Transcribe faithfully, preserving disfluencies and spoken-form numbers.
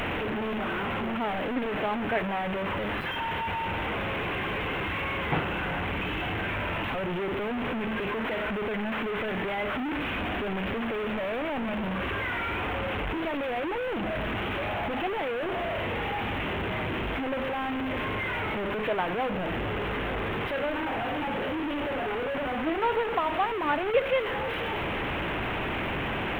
हाँ ये काम करना है जैसे, और ये तो मिट्टी को चेक भी करना शुरू कर दिया है इसने, ये मिट्टी सही है या नहीं। क्या ले आई मम्मी, ये क्या लाए? हेलो प्लांट, वो तो चला गया उधर। चलो पापा मारेंगे फिर।